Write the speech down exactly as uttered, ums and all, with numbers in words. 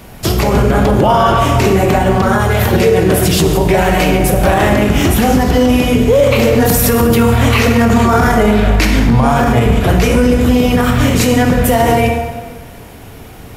number one كنا قالوا ماني خلينا الناس تشوف وقانا ينتبهني صرنا بالليل حلمنا في استوديو حلمنا بماني ماني غنديرو اللي بغينا جينا بالتالي